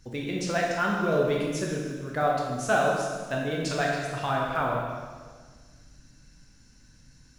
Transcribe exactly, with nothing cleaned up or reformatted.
The intellect and will be considered with regard to themselves, then the intellect is the higher power.